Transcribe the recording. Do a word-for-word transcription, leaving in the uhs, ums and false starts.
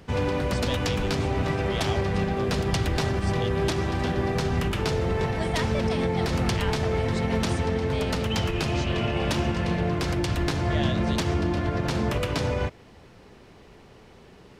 spend maybe three hours in the spend Was that the dam that we were at that we actually got to see the big machine? Yeah, it's